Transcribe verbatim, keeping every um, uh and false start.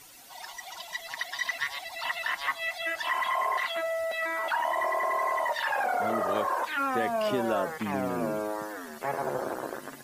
Angriff der Killerbienen.